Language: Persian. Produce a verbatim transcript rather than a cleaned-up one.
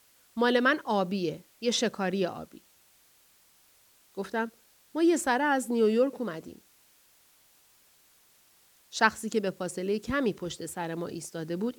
مال من آبیه. یه شکاری آبی. گفتم ما یه سره از نیویورک اومدیم. شخصی که به فاصله کمی پشت سر ما ایستاده بود